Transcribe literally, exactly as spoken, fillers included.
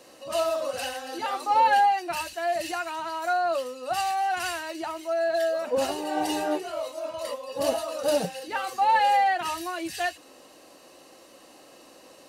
Yambo,